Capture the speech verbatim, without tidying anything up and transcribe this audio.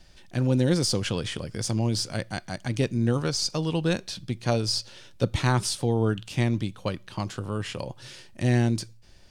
And when there is a social issue like this, I'm always I, I, I get nervous a little bit because the paths forward can be quite controversial. And